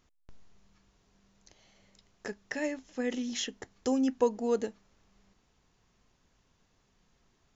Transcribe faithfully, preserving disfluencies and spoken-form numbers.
какая воришек то непогода